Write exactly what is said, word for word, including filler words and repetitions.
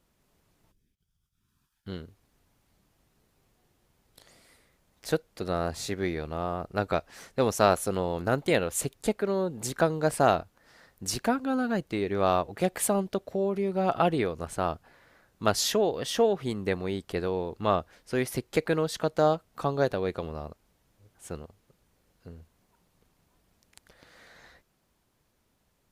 うん。ちょっとな、渋いよな。なんか、でもさ、その、なんていうの、接客の時間がさ、時間が長いっていうよりは、お客さんと交流があるようなさ、まあ、商、商品でもいいけど、まあ、そういう接客の仕方考えた方がいいかもな。その、うん。